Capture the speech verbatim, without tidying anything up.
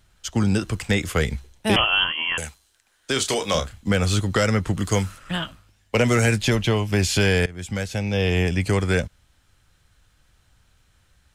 skulle ned på knæ for en. Ja. Det, ja. Det er jo stort nok, men så skulle gøre det med publikum. Ja. Hvordan vil du have det, Jojo, hvis, øh, hvis Mads han, øh, lige gjorde det der?